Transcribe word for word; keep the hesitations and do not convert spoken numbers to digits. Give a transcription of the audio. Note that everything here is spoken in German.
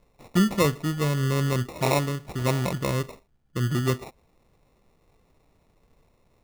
super, super eine mentale Zusammenarbeit, wenn du jetzt